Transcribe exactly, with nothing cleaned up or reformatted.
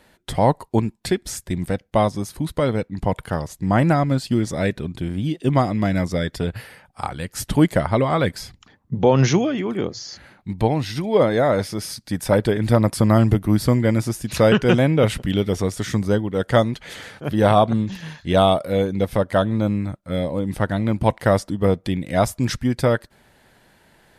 Talk und Tipps, dem Wettbasis Fußballwetten-Podcast. Mein Name ist Julius Eid und wie immer an meiner Seite Alex Troika. Hallo Alex. Bonjour Julius. Bonjour, ja, es ist die Zeit der internationalen Begrüßung, denn es ist die Zeit der Länderspiele, das hast du schon sehr gut erkannt. Wir haben ja äh, in der vergangenen, äh, im vergangenen Podcast über den ersten Spieltag